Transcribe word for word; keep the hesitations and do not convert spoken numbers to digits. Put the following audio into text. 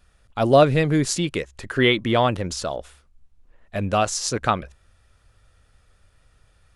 I love him who seeketh to create beyond himself, and thus succumbeth.